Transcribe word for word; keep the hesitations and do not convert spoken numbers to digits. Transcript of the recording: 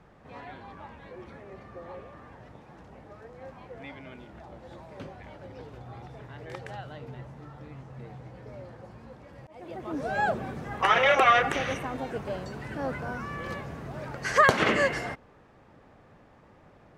And even when you I heard that like Mexican food is good. On your mark. It sounds like a game. Oh god.